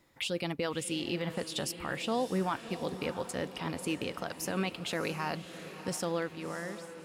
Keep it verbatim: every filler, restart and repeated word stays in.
actually going to be able to see, even if it's just partial. We want people to be able to kind of see the eclipse. So making sure we had the solar viewers